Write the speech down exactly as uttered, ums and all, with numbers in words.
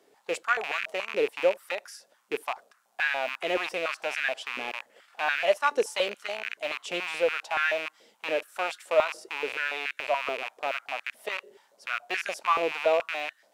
there's probably one thing that if you don't fix, you're fucked. Um, and everything else doesn't actually matter. Um, and it's not the same thing, and it changes over time. You know, at first for us, it was very, it was all about like product market fit. It's about business model development.